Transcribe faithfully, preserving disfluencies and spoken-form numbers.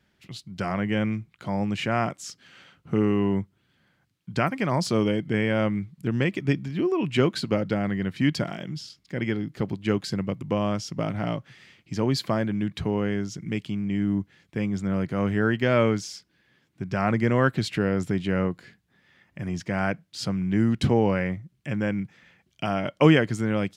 just Donegan calling the shots. Who Donegan also they they um they're making they, they do little jokes about Donegan a few times. Got to get a couple jokes in about the boss, about how he's always finding new toys and making new things, and they're like, oh, here he goes, the Donegan Orchestra, as they joke, and he's got some new toy, and then uh, oh yeah, because then they're like,